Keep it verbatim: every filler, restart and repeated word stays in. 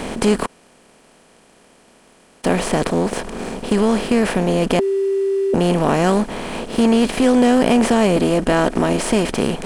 Do are settled. He will hear from me again. Meanwhile, he need feel no anxiety about my safety.